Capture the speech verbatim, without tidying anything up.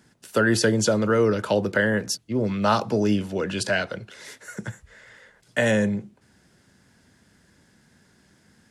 thirty seconds down the road, I called the parents. You will not believe what just happened. And